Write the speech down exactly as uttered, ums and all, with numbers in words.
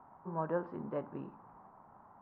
models in that way.